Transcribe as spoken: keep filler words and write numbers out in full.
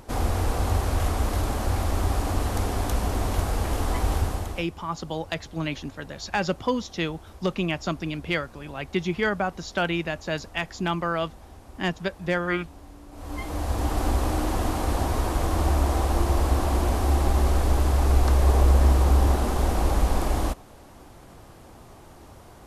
A possible explanation for this, as opposed to looking at something empirically. Like, did you hear about the study that says X number of... That's very...